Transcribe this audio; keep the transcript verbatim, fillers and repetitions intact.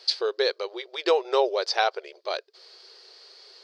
for a bit, but we, we don't know what's happening. But